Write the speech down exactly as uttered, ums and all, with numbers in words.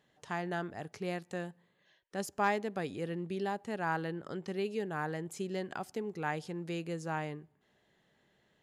teilnahm, erklärte, dass beide bei ihren bilateralen und regionalen Zielen auf dem gleichen Wege seien.